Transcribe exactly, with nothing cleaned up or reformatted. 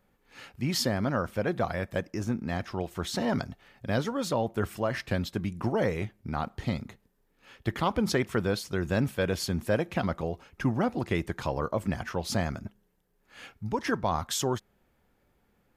These salmon are fed a diet that isn't natural for salmon, and as a result, their flesh tends to be gray, not pink. To compensate for this, they're then fed a synthetic chemical to replicate the color of natural salmon. ButcherBox sources